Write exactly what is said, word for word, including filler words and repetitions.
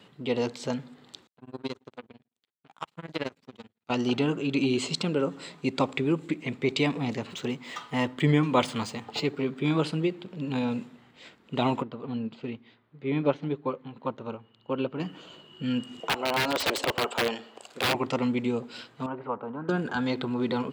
যেটা দেখতেছেন মুভি দেখতে পারবেন। আপনারা যেটা খুঁজেন আর লিডার এই সিস্টেমটারও এই টপ টিভির পেটিএম সরি প্রিমিয়াম ভার্সন আছে, সেই প্রিমিয়াম ভার্সন বি ডাউনলোড করতে পারো, মানে সরি প্রিমিয়াম ভার্সন বি করতে পারো। করলে পরে আপনারা সার্ভিস অফার পাবেন, ডাউনলোড করতে পারেন ভিডিও, এমন কিছু করতে হয়। যেমন ধরেন আমি একটা মুভি ডাউনলোড